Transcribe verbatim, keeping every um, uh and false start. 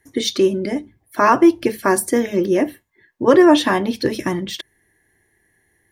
Das bestehende, farbig gefasste Relief wurde wahrscheinlich durch einen